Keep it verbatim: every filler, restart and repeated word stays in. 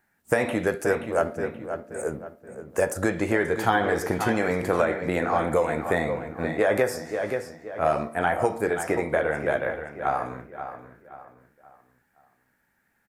Thank you. That, uh, Thank you. Uh, Thank you. Uh, that's good to hear. The time is continuing to like be an ongoing thing. And yeah, I guess. Yeah, I guess. Um, and I hope that it's getting better and better. Um,